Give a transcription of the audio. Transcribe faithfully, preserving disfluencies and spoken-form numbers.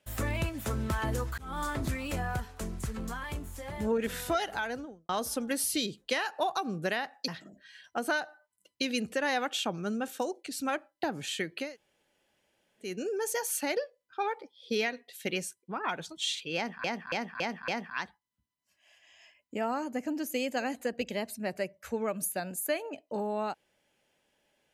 Hvorfor er det noen av oss som blir syke, og andre ikke? Altså, i vinter har jeg vært sammen med folk som har vært døvsyke tiden, mens jeg selv har vært helt frisk. Hva er det som skjer her, her, her, her, her? Ja, det kan du si. Det er et begrep som heter quorum sensing, og